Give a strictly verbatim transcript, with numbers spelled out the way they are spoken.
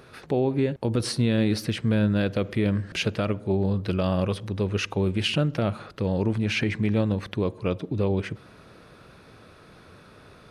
w połowie. Obecnie jesteśmy na etapie przetargu dla rozbudowy szkoły w Wieszczętach. To również sześć milionów. Tu akurat udało się